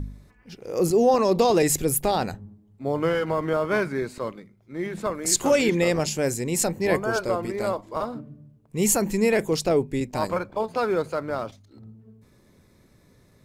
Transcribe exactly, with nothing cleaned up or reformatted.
U ono dole ispred stana. Mo nemam ja veze s onim. Nisam, nisam. S kojim nemaš veze? Nisam ti ni rekao šta je u pitanju. Nisam ti ni rekao šta je u pitanju. A pretpostavio sam ja.